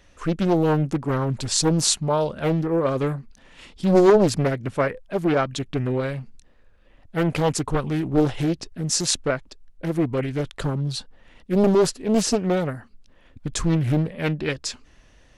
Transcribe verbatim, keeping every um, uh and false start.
creeping along the ground to some small end or other. He will always magnify every object in the way, and consequently will hate and suspect everybody that comes, in the most innocent manner, between him and it.